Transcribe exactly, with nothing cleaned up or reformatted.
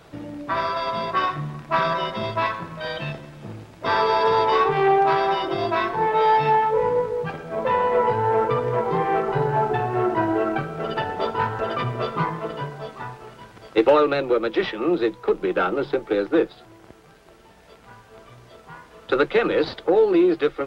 If oil men were magicians, it could be done as simply as this. To the chemist, all these different